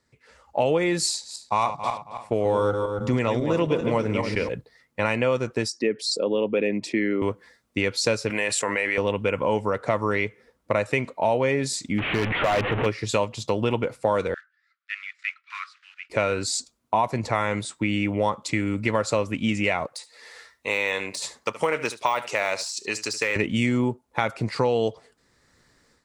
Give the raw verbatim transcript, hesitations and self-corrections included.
Always opt for doing a little bit more than you should. And I know that this dips a little bit into the obsessiveness or maybe a little bit of over recovery, but I think always you should try to push yourself just a little bit farther than you think possible, because oftentimes we want to give ourselves the easy out. And the point of this podcast is to say that you have control